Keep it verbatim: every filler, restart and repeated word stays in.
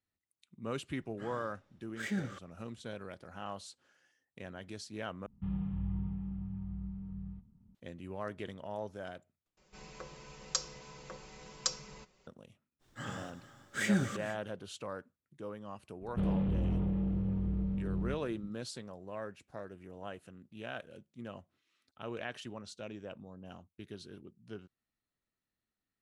Most people were doing things on a homestead or at their house. And I guess, yeah. And you are getting all that. And you know, dad had to start going off to work all day. You're really missing a large part of your life. And yeah, you know, I would actually want to study that more now, because it would, the